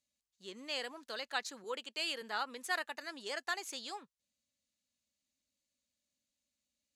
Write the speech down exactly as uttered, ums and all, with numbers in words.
எந்நேரமும் தொலைக்காட்சி ஓடிக்கிட்டே இருந்தா மின்சார கட்டணம் ஏறத்தானே செய்யும்.